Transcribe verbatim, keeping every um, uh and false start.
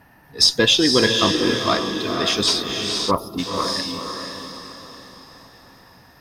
especially when accompanied by a delicious, crusty bread.